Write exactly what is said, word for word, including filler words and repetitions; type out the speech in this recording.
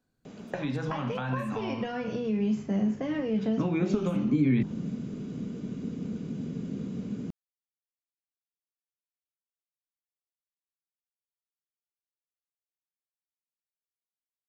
We just want fun and all. We don't eat recess, then we just. No, we also don't eat recess.